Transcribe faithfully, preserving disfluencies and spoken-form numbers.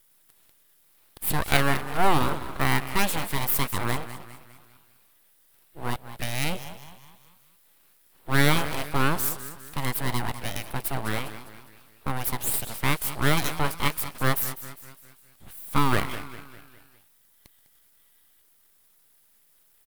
So our rule, our equation for the segment would be y equals, so that's what it would be, equal to y, always substitute x, y equals x plus four.